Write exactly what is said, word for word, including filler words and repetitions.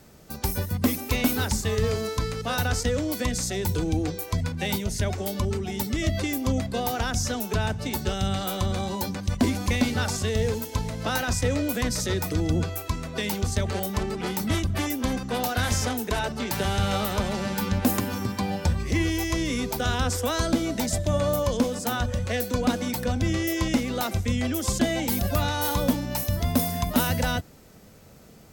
E quem nasceu para ser um vencedor tem o céu como limite, no coração gratidão. E quem nasceu para ser um vencedor tem o céu como limite, no coração gratidão. Rita, sua linda esposa, Eduardo e Camila, filhos sem igual.